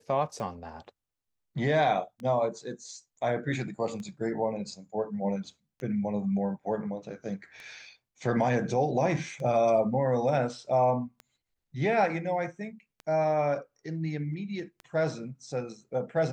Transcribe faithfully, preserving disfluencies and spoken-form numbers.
thoughts on that? Yeah, no, it's it's I appreciate the question. It's a great one. It's an important one. It's been one of the more important ones, I think, for my adult life, uh, more or less. Um, yeah, you know, I think uh, in the immediate present, says uh, present.